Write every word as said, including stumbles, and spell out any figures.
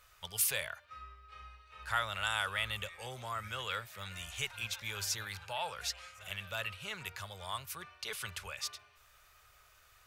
little fair. Carlin and I ran into Omar Miller from the hit H B O series Ballers and invited him to come along for a different twist.